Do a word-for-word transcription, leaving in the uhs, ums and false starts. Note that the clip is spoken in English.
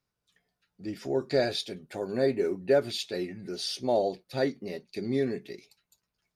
The forecasted tornado devastated the small, tight-knit community.